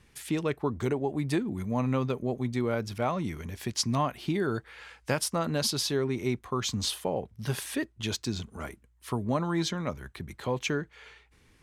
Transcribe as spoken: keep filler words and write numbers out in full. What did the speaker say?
feel like we're good at what we do. We want to know that what we do adds value. And if it's not here, that's not necessarily a person's fault. The fit just isn't right for one reason or another. It could be culture.